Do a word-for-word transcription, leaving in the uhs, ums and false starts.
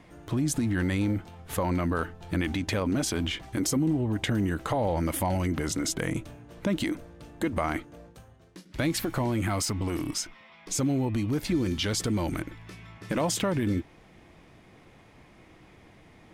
Please leave your name, phone number, and a detailed message, and someone will return your call on the following business day. Thank you. Goodbye. Thanks for calling House of Blues. Someone will be with you in just a moment. It all started in